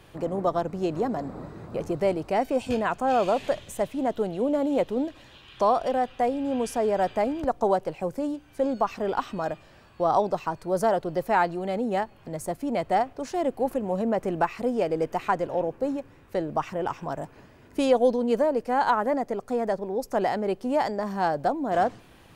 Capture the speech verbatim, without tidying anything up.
جنوب غربي اليمن. يأتي ذلك في حين اعترضت سفينة يونانية طائرتين مسيرتين لقوات الحوثي في البحر الأحمر. وأوضحت وزارة الدفاع اليونانية أن السفينة تشارك في المهمة البحرية للاتحاد الأوروبي في البحر الأحمر. في غضون ذلك أعلنت القيادة الوسطى الأمريكية أنها دمرت